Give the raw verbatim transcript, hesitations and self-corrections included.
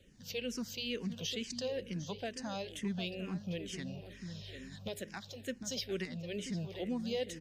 Philosophie und Geschichte in Wuppertal, Tübingen und München. neunzehnhundertachtundsiebzig wurde in München promoviert